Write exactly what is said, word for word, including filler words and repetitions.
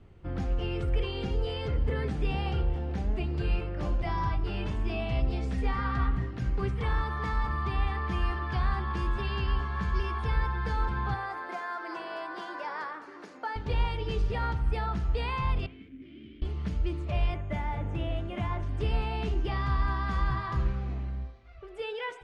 Искренних друзей ты никуда не денешься. Пусть разноцветным конфетти летят до поздравления. Поверь, еще все впереди, ведь это день рождения.